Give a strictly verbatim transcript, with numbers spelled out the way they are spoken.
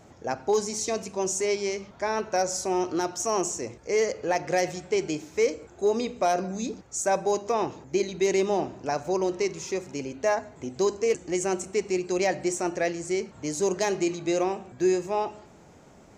La position du Conseil quant à son absence et la gravité des faits commis par lui, sabotant délibérément la volonté du chef de l'État de doter les entités territoriales décentralisées des organes délibérants devant